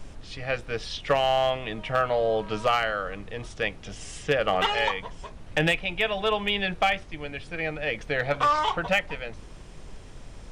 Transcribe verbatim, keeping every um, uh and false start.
she has this strong internal desire and instinct to sit on eggs. And they can get a little mean and feisty when they're sitting on the eggs. They have this protective instinct.